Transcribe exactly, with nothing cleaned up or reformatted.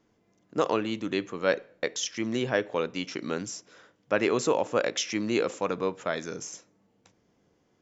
Not only do they provide extremely high quality treatments, but they also offer extremely affordable prices